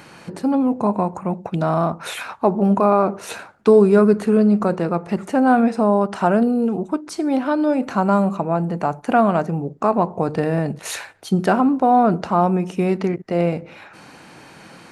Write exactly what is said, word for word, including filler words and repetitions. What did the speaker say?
베트남 물가가 그렇구나. 아, 뭔가 너 이야기 들으니까 내가 베트남에서 다른 호치민, 하노이, 다낭 가봤는데 나트랑은 아직 못 가봤거든. 진짜 한번 다음에 기회 될 때